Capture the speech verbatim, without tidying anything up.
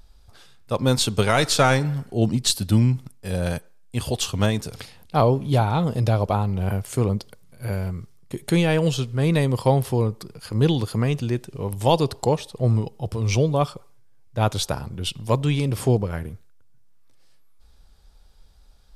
Dat mensen bereid zijn om iets te doen uh, in Gods gemeente. Nou ja, en daarop aanvullend. Uh, kun jij ons het meenemen gewoon voor het gemiddelde gemeentelid wat het kost om op een zondag daar te staan? Dus wat doe je in de voorbereiding?